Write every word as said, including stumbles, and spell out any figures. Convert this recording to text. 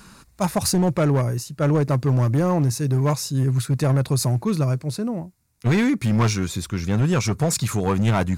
Pas forcément Palois. Et si Palois est un peu moins bien, on essaye de voir si vous souhaitez remettre ça en cause. La réponse est non. Hein. Oui, oui, puis moi, je, c'est ce que je viens de dire. Je pense qu'il faut revenir à du